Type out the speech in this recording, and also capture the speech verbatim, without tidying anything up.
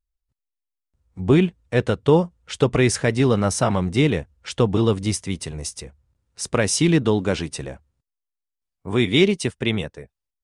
Быль – это то, что происходило на самом деле, что было в действительности. Спросили долгожителя. Вы верите в приметы?